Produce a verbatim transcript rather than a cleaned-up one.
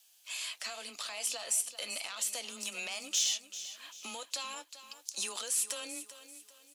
Caroline Preisler ist in erster Linie Mensch, Mutter, Juristin